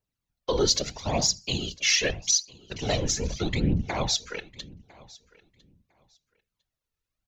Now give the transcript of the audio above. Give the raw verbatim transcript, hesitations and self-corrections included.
A list of Class E ships with lengths including bowsprit.